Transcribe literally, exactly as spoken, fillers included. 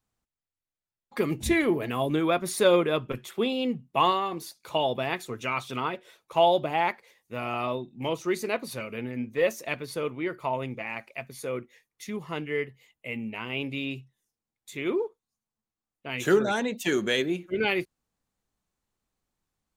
Welcome to an all-new episode of Between Bombs Callbacks, where Josh and I call back the most recent episode. And in this episode, we are calling back episode two ninety-two? two ninety-two, baby. two ninety-two.